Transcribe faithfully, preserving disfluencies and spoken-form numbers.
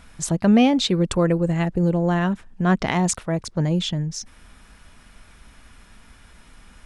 "It's like a man," she retorted with a happy little laugh, not to ask for explanations.